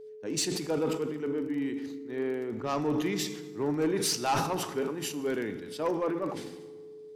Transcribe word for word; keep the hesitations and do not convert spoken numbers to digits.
და ისეთი გადაწყვეტილებები გამოდის, რომელიც ლახავს ქვეყნის სუვერენიტეტს. საუბარი მაქვს